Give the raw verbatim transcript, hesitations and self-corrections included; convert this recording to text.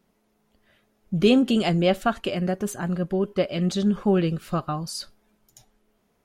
Dem ging ein mehrfach geändertes Angebot der Engine Holding voraus.